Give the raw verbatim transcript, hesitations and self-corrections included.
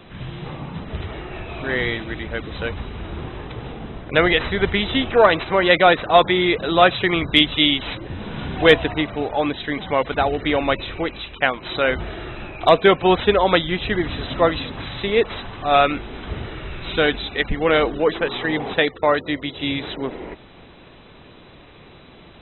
Really, really hoping so. And then we get through the B G grind tomorrow. Yeah, guys, I'll be live streaming B Gs with the people on the stream tomorrow, but that will be on my Twitch account. So I'll do a bulletin on my YouTube. If you subscribe, you should see it. Um, so if you want to watch that stream, take part, do B Gs with